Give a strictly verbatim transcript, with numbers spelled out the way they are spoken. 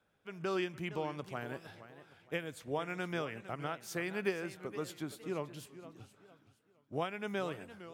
seven billion people on the planet, and it's one in a million. I'm not saying it is, but let's just, you know, just one in a million.